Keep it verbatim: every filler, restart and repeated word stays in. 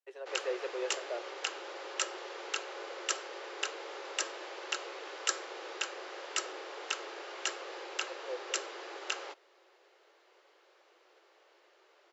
Diciendo que ahí se podía sentar.